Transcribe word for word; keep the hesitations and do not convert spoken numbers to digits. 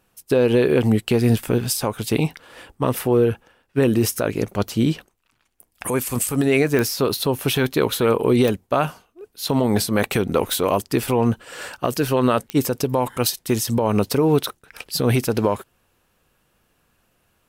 större ödmjukhet inför saker och ting. Man får väldigt stark empati. Och för, för min egen del så, så försökte jag också att hjälpa så många som jag kunde också. Allt ifrån, allt ifrån att hitta tillbaka till sin barnatro, liksom hitta tillbaka